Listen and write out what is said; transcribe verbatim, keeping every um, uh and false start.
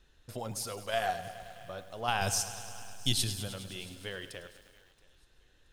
one so bad, but alas, each of them being very terrible.